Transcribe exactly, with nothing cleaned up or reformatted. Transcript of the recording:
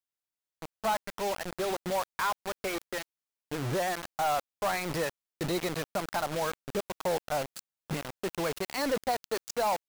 practical and deal with more application than uh, trying to, to dig into some kind of more difficult uh, you know, situation. And the text itself